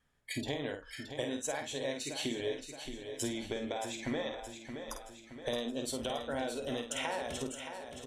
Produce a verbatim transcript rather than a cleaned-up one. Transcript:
container, container, and it's actually executed, executed the bin bash command. And, and so Docker has an attach, which